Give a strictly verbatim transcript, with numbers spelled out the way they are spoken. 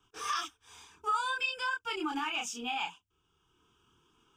はっ、ウォーミングアップにもなりゃしねえ。